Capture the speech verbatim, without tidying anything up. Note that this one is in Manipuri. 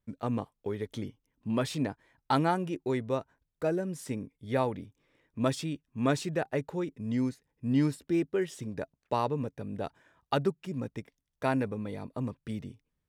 ꯑꯃ ꯑꯣꯏꯔꯛꯂꯤ꯫ ꯃꯁꯤꯅ ꯑꯉꯥꯡꯒꯤ ꯑꯣꯏꯕ ꯀꯂꯝꯁꯤꯡ ꯌꯥꯎꯔꯤ꯫ ꯃꯁꯤ ꯃꯁꯤꯗ ꯑꯩꯈꯣꯏ ꯅ꯭ꯌꯨꯁ ꯅ꯭ꯌꯨꯁꯄꯦꯄꯔꯁꯤꯡꯗ ꯄꯥꯕ ꯃꯇꯝꯗ ꯑꯗꯨꯛꯀꯤ ꯃꯇꯤꯛ ꯀꯥꯟꯅꯕ ꯃꯌꯥꯝ ꯑꯃ ꯄꯤꯔꯤ꯫